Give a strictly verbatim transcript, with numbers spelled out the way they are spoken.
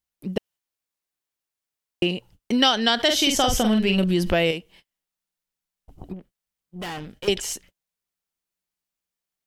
No, not that she saw someone being abused by them. It's